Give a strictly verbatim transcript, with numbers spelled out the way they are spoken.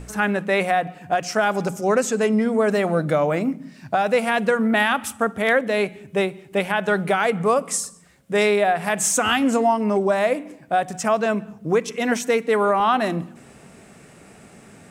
time that they had uh, traveled to Florida, so they knew where they were going. Uh, they had their maps prepared. They, they, they had their guidebooks. They uh, had signs along the way uh, to tell them which interstate they were on and